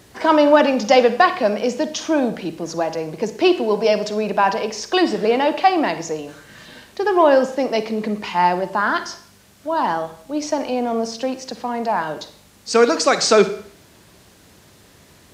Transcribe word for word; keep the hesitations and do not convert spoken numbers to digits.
Coming wedding to David Beckham is the true people's wedding, because people will be able to read about it exclusively in OK magazine. Do the royals think they can compare with that? Well, we sent Ian on the streets to find out. So it looks like so...